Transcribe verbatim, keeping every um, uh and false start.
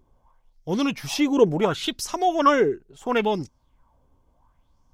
오늘은 주식으로 무려 십삼억 원을 손해본